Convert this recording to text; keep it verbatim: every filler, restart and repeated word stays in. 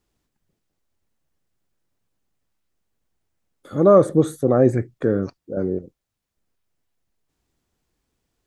خلاص بص، انا عايزك آه، يعني